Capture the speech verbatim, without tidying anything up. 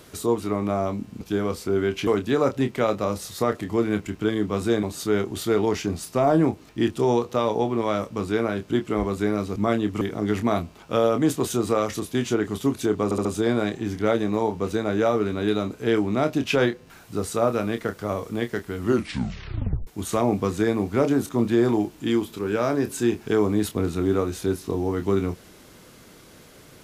S obzirom na tijela sve veći broj djelatnika, da su svake godine pripremi bazen sve, u sve lošem stanju i to ta obnova bazena i priprema bazena za manji broj angažman. E, mi smo se za što se tiče rekonstrukcije bazena i izgradnje novog bazena javili na jedan E U natječaj. Za sada nekakav, nekakve veće u samom bazenu, u građevinskom dijelu i u strojanici. Evo, nismo rezervirali sredstva u ove godine.